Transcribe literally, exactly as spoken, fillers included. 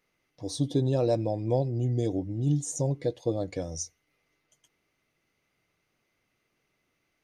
Pour soutenir l'amendement numéro mille cent quatre-vingt-quinze.